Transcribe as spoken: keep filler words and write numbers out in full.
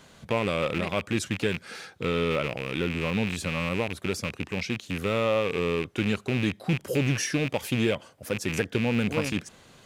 On l'a, l'a rappelé ce week-end. Euh, alors là, le gouvernement dit que ça n'a rien à voir parce que là, c'est un prix plancher qui va euh, tenir compte des coûts de production par filière. En fait, c'est exactement le même principe. Oui.